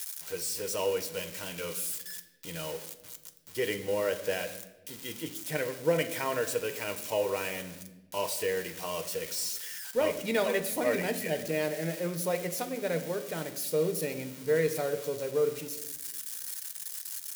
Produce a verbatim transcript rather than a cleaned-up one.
has, has always been kind of, you know, getting more at that, it, it kind of running counter to the kind of Paul Ryan austerity politics. Right, of, you know, and it's funny you mention that, Dan, and it was like, it's something that I've worked on exposing in various articles. I wrote a piece